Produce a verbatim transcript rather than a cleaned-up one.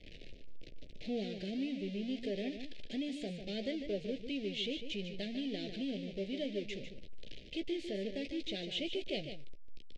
હું આગામી વિલીનીકરણ અને સંપાદન પ્રવૃત્તિ વિશે ચિંતાની લાગણી અનુભવી રહ્યો છું કે તે સરળતાથી ચાલશે કે કેમ.